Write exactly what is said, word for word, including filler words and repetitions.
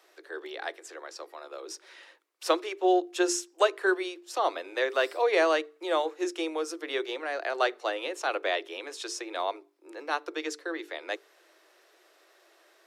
the Kirby. I consider myself one of those. Some people just like Kirby some, and they're like, oh yeah, like, you know, his game was a video game, and I, I like playing it. It's not a bad game. It's just, you know, I'm not the biggest Kirby fan. Like,